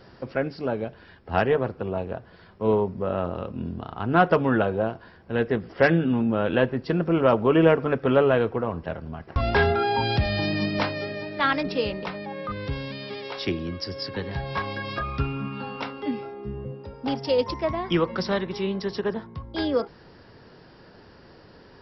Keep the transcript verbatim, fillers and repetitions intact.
Friends లాగా, భార్యాభర్తల్లాగా, ఓ అన్నా తమ్ముళ్ళలాగా, లేకపోతే ఫ్రెండ్, లేకపోతే చిన్నపిల్లలు గోళీలు ఆడుకునే పిల్లల్లాగా కూడా ఉంటారనమాట. స్నానం చేయండి. చేయించవచ్చు కదా. మీరు చేయొచ్చు కదా. ఈ ఒక్కసారికి చేయించవచ్చు కదా. ఈ